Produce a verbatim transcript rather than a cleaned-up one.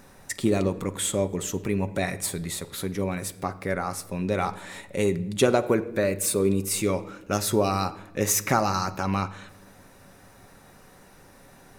Skilado proxò col suo primo pezzo e disse: questo giovane spaccherà, sfonderà, e già da quel pezzo iniziò la sua scalata, ma